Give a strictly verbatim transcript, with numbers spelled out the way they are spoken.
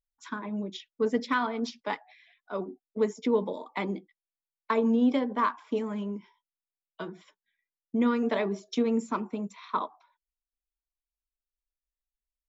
time, which was a challenge, but uh, was doable. And I needed that feeling of knowing that I was doing something to help.